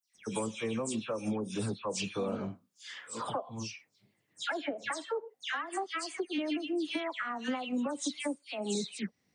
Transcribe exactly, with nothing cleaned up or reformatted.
بانچینو میشه موجه حساب میشه. خب اوکی. پس اما پس نمیدیم که اولین با تو چه سنیسی